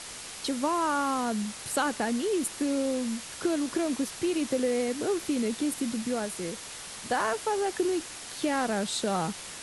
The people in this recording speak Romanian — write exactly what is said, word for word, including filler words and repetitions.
ceva satanist, că lucrăm cu spiritele, în fine, chestii dubioase. Dar faza că nu e chiar așa.